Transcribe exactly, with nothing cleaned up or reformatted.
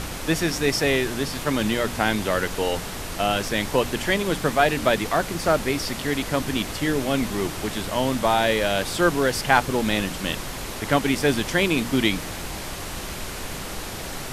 This is, they say, this is from a New York Times article uh, saying, quote, the training was provided by the Arkansas-based security company Tier one Group, which is owned by uh, Cerberus Capital Management. The company says the training, including